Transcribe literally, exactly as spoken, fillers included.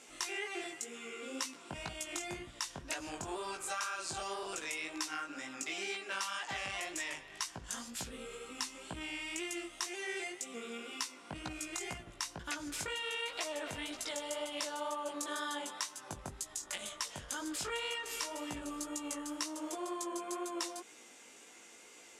Ndamubudza zvauri nane ndina ene. I'm free, I'm free every day, all night. I'm free for you.